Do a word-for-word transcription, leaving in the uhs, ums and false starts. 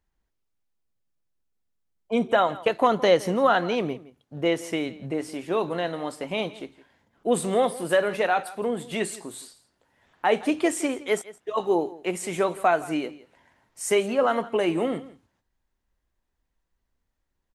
Então, o que acontece? No anime desse, desse jogo, né, no Monster Hunter, os monstros eram gerados por uns discos. Aí o que, que esse, esse jogo, esse jogo fazia? Você ia lá no Play um.